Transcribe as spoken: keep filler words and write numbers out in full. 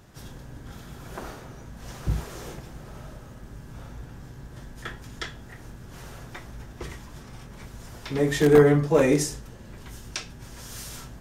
Make sure they're in place.